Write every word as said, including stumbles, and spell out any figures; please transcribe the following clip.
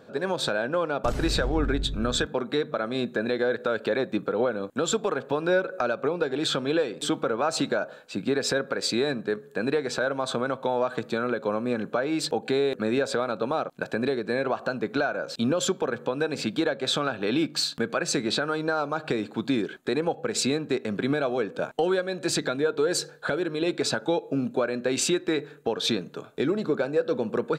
Tenemos a la nona, Patricia Bullrich. No sé por qué, para mí tendría que haber estado Schiaretti, pero bueno. No supo responder a la pregunta que le hizo Milei. Súper básica, si quiere ser presidente, tendría que saber más o menos cómo va a gestionar la economía en el país o qué medidas se van a tomar. Las tendría que tener bastante claras. Y no supo responder ni siquiera qué son las L E L I Cs. Me parece que ya no hay nada más que discutir. Tenemos presidente en primera vuelta. Obviamente ese candidato es Javier Milei, que sacó un cuarenta y siete por ciento. El único candidato con propuesta